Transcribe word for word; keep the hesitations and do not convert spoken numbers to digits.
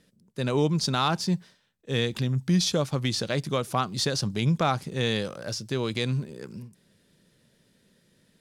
den er åben til Narti. Øh, Clement Bischoff har vist sig rigtig godt frem, især som vingbak. Øh, altså, det var igen... Øh,